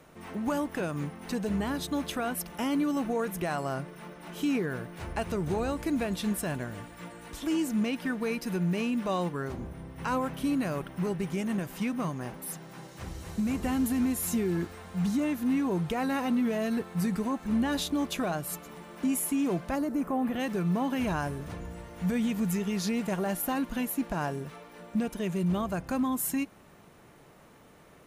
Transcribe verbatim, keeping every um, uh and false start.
Welcome to the National Trust Annual Awards Gala, here at the Royal Convention Center. Please make your way to the main ballroom. Our keynote will begin in a few moments. Mesdames et messieurs, bienvenue au gala annuel du groupe National Trust, ici au Palais des Congrès de Montréal. Veuillez vous diriger vers la salle principale. Notre événement va commencer